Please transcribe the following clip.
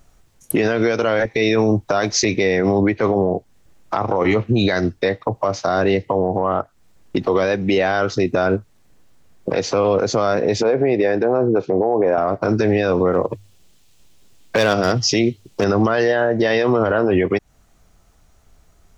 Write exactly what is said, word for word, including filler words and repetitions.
Y una que otra vez que he ido en un taxi que hemos visto como arroyos gigantescos pasar y es como, joa, y toca desviarse y tal. Eso, eso, eso definitivamente es una situación como que da bastante miedo, pero, pero ajá, sí, menos mal ya, ya ha ido mejorando. Yo